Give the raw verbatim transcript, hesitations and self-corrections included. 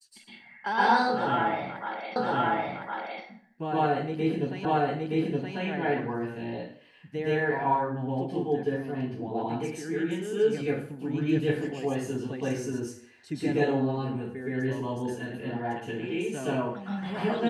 Oh, got it, got it, got it, got it. But making the but making the plane ride worth it, there are multiple different wand experiences. You have three different choices of places to get along with various levels of interactivity. So I don't